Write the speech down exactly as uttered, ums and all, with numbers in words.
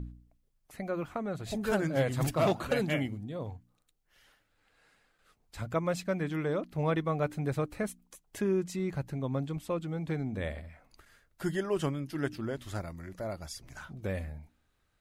생각을 하면서 심지어는 네, 잠깐 혹하는 네. 중이군요. 잠깐만 시간 내줄래요? 동아리방 같은 데서 테스트지 같은 것만 좀 써주면 되는데. 그 길로 저는 쫄래쫄래 두 사람을 따라갔습니다. 네.